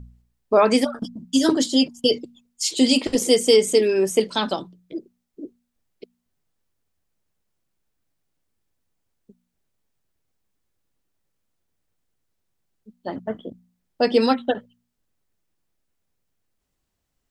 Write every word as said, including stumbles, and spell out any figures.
Bon, alors disons, disons que je te dis que c'est, je te dis que c'est c'est- c'est le, c'est le printemps. Ok, ok, moi je